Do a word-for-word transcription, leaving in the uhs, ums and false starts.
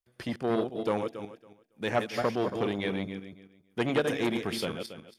people don't, they have trouble putting in, they can get to eighty percent